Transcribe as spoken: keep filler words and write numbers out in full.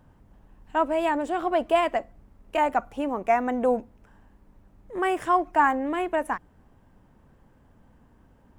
เราพยายามจะช่วยเข้าไปแก้แต่แกกับทีมของแกมันดูไม่เข้ากันไม่ประสาน